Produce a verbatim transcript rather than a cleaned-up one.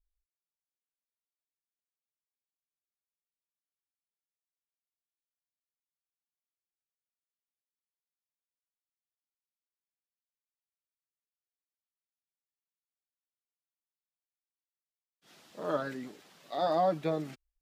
Alrighty, I, I've done